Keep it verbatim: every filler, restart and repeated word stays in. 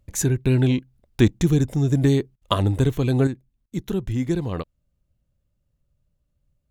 Tax റിട്ടേണിൽ തെറ്റ് വരുത്തുന്നതിന്റെ അനന്തരഫലങ്ങൾ ഇത്ര ഭീകരമാണോ?